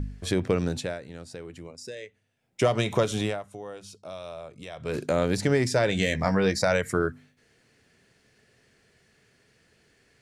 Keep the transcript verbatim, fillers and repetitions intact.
So we'll put them in the chat, you know, say what you want to say. Drop any questions you have for us. Uh, yeah, but uh, it's going to be an exciting game. I'm really excited for